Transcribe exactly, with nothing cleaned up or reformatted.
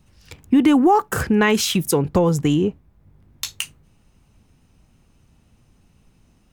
You dey work night shift on Thursday?